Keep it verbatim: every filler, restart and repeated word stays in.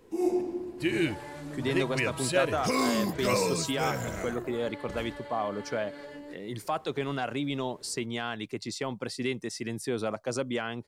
Chiudendo questa puntata, eh, penso sia quello che ricordavi tu, Paolo, cioè eh, il fatto che non arrivino segnali che ci sia un presidente silenzioso alla Casa Bianca